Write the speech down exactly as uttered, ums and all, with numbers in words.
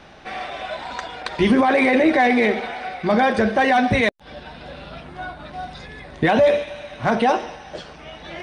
TV वाले ये नहीं कहेंगे, मगर जनता जानती है। याद है? हाँ क्या